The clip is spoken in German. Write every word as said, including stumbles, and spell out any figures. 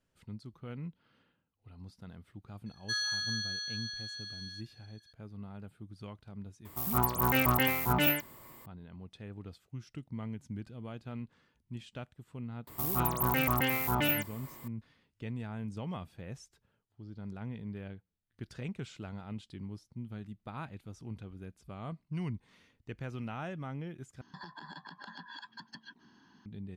öffnen zu können oder musst an einem Flughafen ausharren, weil Engpässe beim Sicherheitspersonal dafür gesorgt haben, dass ihr Flugzeug waren in einem Hotel, wo das Frühstück mangels Mitarbeitern nicht stattgefunden hat, oder ansonsten genialen Sommerfest, wo sie dann lange in der Getränkeschlange anstehen mussten, weil die Bar etwas unterbesetzt war. Nun, der Personalmangel ist gerade und in der